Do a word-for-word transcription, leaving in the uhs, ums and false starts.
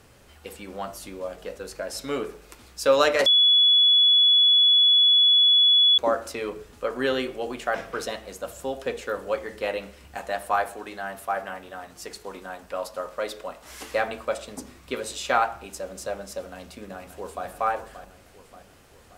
if you want to uh, get those guys smooth. So like I said, part two, but really what we try to present is the full picture of what you're getting at that five forty-nine, five ninety-nine, and six forty-nine Belstar price point. If you have any questions, give us a shot, eight seven seven, seven nine two, nine four five five.